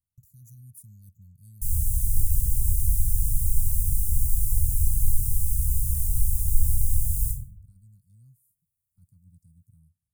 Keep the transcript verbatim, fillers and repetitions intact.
nadchádzajúcom letnom é ó